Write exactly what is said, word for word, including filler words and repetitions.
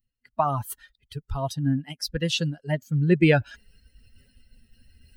Barth, who took part in an expedition that led from Libya